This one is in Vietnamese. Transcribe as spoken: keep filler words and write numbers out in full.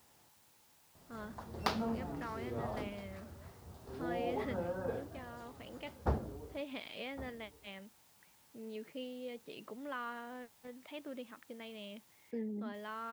à, gấp đôi nên là hơi cũng cho khoảng cách thế hệ nên là nhiều khi chị cũng lo thấy tôi đi học trên đây nè, ừ. rồi lo